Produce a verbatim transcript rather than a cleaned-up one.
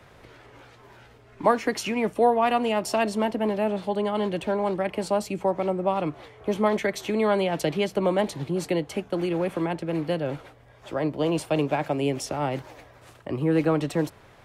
Martrix Junior four wide on the outside is Menta Benedetta holding on into turn one. Brad Keselowski four on the bottom. Here's Martrix Junior on the outside. He has the momentum, and he's going to take the lead away from Menta Benedetta. So Ryan Blaney's fighting back on the inside. And here they go into turns.